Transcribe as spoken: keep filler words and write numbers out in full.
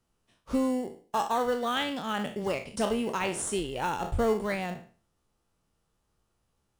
who are relying on W I C, W I C, uh, a program